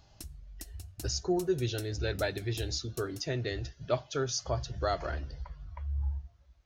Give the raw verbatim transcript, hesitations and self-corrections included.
The school division is led by Division Superintendent Doctor Scott Brabrand.